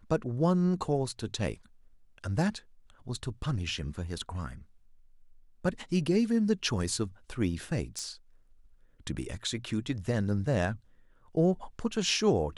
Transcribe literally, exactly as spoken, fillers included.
but one course to take, and that was to punish him for his crime. But he gave him the choice of three fates: to be executed then and there, or put ashore